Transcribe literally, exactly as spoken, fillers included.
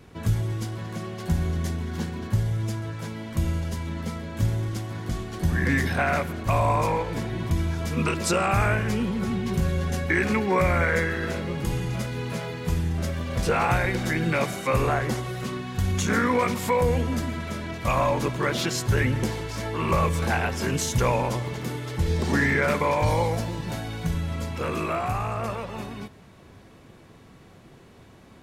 We have all the time in the world, time enough for life to unfold all the precious things love has in store. We have all the love.